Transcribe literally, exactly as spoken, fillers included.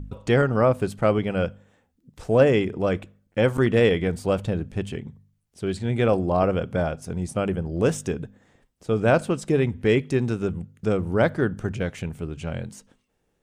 Darren Ruff is probably going to play like every day against left-handed pitching. So he's going to get a lot of at-bats, and he's not even listed. So that's what's getting baked into the, the record projection for the Giants.